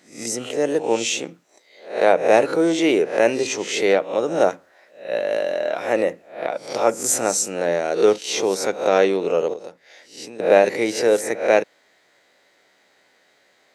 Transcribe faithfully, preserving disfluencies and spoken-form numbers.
bizimkilerle konuşayım. Ya Berkay Hoca'yı ben de çok şey yapmadım da ee, hani ya, haklısın aslında ya. Dört kişi olsak daha iyi olur arabada. Şimdi Berkay'ı çağırsak Berkay